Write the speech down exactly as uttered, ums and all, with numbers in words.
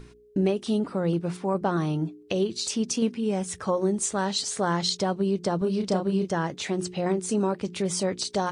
Make inquiry before buying. H T T P S colon slash slash w w w dot transparency market research dot